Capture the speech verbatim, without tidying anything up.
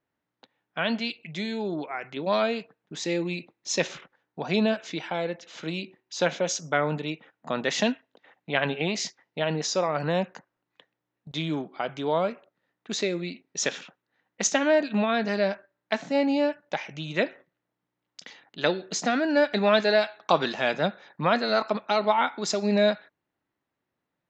عندي ديو عندي y تساوي صفر، وهنا في حالة free surface boundary condition. يعني إيش؟ يعني السرعة هناك ديو على دي واي تساوي صفر. استعمال المعادلة الثانية تحديدا، لو استعملنا المعادلة قبل هذا، المعادلة رقم أربعة وسوينا